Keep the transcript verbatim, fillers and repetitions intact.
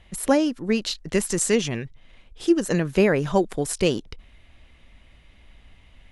Slade reached this decision, he was in a very hopeful state.